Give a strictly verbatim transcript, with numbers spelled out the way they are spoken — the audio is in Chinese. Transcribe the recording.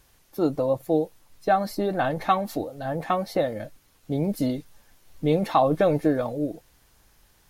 字德夫，江西南昌府南昌县人，民籍，明朝政治人物。